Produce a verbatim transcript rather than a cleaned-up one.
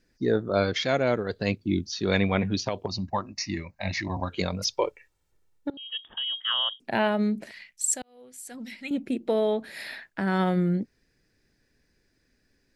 give a shout out or a thank you to anyone whose help was important to you as you were working on this book? Um, so, so many people, um,